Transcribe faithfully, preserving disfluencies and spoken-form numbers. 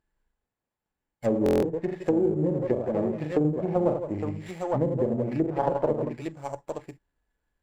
أيوة تسوي نرجع يعني تسوي بها وقته نرجع نقلبها على الطرف نقلبها على الطرف